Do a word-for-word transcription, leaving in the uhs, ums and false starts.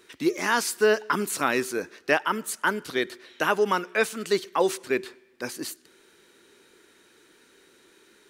Die erste Amtsreise, der Amtsantritt, da wo man öffentlich auftritt, das ist